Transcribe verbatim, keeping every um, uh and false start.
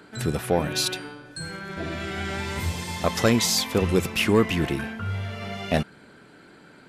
through the forest. A place filled with pure beauty